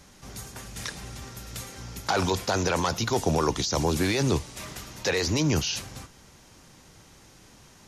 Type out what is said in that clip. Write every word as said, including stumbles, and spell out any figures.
algo tan dramático como lo que estamos viviendo. Tres niños.